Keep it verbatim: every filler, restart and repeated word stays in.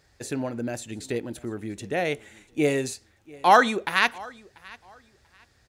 in one of the messaging statements we reviewed today is, are you act?